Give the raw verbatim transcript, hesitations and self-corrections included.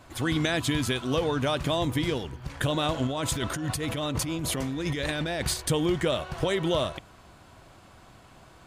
Three matches at lower dot com field. Come out and watch the crew take on teams from Liga M X, Toluca, Puebla,